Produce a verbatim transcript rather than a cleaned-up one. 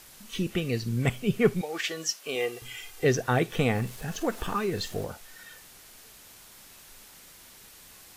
keeping as many emotions in as I can. That's what pi is for.